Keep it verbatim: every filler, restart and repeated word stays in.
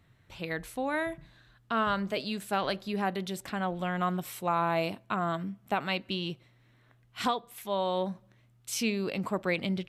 prepared for, um, that you felt like you had to just kind of learn on the fly, um, that might be helpful to incorporate into